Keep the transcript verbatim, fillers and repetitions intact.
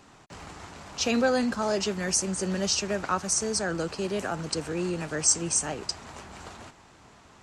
Chamberlain College of Nursing's administrative offices are located on the DeVry University site.